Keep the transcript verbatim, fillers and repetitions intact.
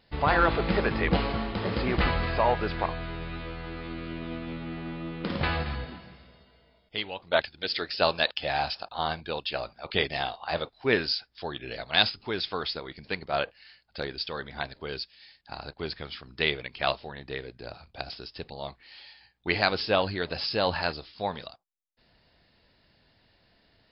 Fire up a pivot table and see if we can solve this problem. Hey, welcome back to the Mister Excel Netcast. I'm Bill Jelen. Okay, now I have a quiz for you today. I'm going to ask the quiz first so that we can think about it. I'll tell you the story behind the quiz. Uh, the quiz comes from David in California. David uh, passed this tip along. We have a cell here. The cell has a formula.